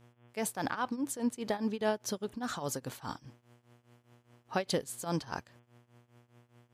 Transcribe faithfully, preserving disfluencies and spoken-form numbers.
Gestern Abend sind sie dann wieder zurück nach Hause gefahren. Heute ist Sonntag.